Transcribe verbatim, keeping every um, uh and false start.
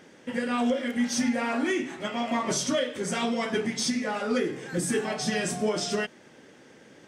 That I wouldn't be Chi Ali. Now my mama straight, cause I wanted to be Chi Ali. And sit my chance for a straight.